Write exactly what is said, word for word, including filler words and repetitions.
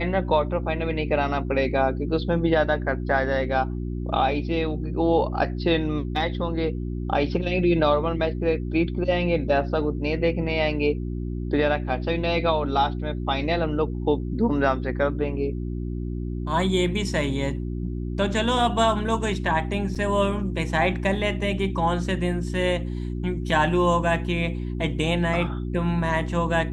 ना quarter final भी नहीं कराना पड़ेगा, क्योंकि उसमें भी ज्यादा खर्चा आ जाएगा। ऐसे वो, वो अच्छे मैच होंगे, ऐसे कराएंगे ये नॉर्मल मैच ट्रीट कराएंगे, दर्शक उतने देखने आएंगे, तो ज्यादा खर्चा भी नहीं आएगा, और लास्ट में फाइनल हम लोग खूब धूमधाम से कर देंगे। हाँ ये भी सही है। तो चलो अब हम लोग स्टार्टिंग से वो डिसाइड कर लेते हैं कि कौन से दिन से चालू होगा, कि डे नाइट मैच होगा